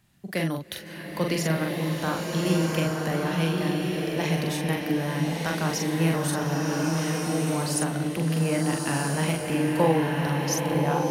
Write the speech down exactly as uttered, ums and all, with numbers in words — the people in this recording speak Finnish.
tukenut kotiseurakuntaliikettä ja heidän lähetysnäkyään takaisin Jerusalemiin. Muun muassa tukien ää, lähettiin kouluttamista ja